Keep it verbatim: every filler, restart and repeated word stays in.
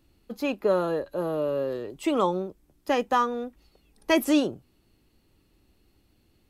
这个呃俊龙在当戴资颖，